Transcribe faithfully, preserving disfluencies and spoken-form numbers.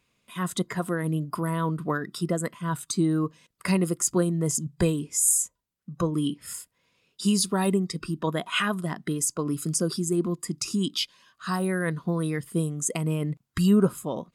have to cover any groundwork. He doesn't have to kind of explain this base belief. He's writing to people that have that base belief, and so he's able to teach higher and holier things and in beautiful